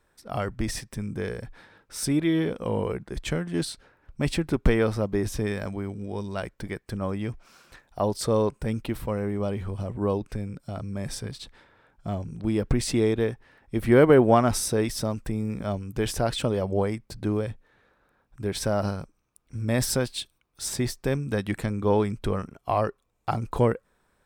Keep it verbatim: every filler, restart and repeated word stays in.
are visiting the city or the churches, make sure to pay us a visit, and we would like to get to know you. Also, thank you for everybody who have wrote in a message. Um, we appreciate it. If you ever want to say something, um, there's actually a way to do it. There's a message system that you can go into an our Anchor